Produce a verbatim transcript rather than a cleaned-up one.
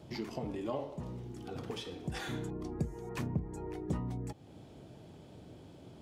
Je vais prendre l'élan. À la prochaine.